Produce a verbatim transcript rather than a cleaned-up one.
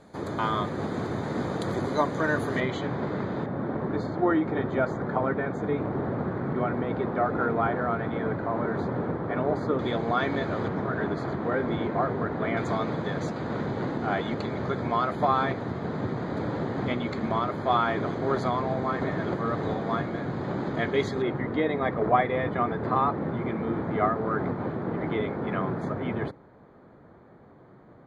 Um, click on printer information. This is where you can adjust the color density. If you want to make it darker or lighter on any of the colors, and also the alignment of the printer. This is where the artwork lands on the disc. Uh, you can click modify, and you can modify the horizontal alignment and the vertical alignment. And basically, if you're getting like a white edge on the top, you can move the artwork. If you're getting, you know, either